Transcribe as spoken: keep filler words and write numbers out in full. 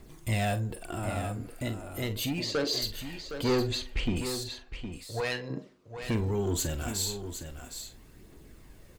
And, um, and, and, uh, and, Jesus and Jesus gives peace, gives peace when, when He rules in us. He rules in us.